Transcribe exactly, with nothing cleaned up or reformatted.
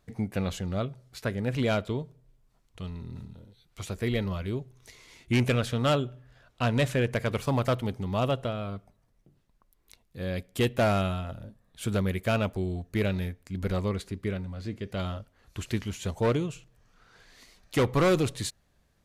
International, στα γενέθλιά του, τον, προς τα τέλη Ιανουαρίου. Η International ανέφερε τα κατορθώματά του με την ομάδα, τα, ε, και τα Σουνταμερικάνα που πήρανε, οι Λιμπερταδόρες τι πήρανε μαζί, και τα, τους τίτλους τους εγχώριους. Και ο πρόεδρος της